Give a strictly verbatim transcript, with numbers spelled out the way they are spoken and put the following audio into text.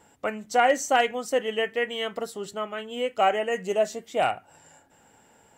पंचायत सहायकों से रिलेटेड यहाँ पर सूचना मांगी है। कार्यालय जिला शिक्षा